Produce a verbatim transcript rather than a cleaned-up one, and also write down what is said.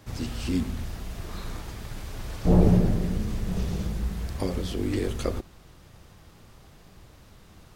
دیگه آرزوی قبول